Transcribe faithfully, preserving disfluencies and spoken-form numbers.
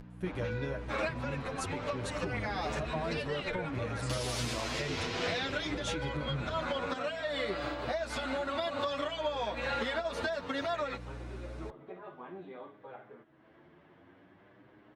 figure in an inconspicuous corner her eyes were upon me as no one identity. She did not move. Es un monumento al robo y ve usted primero el...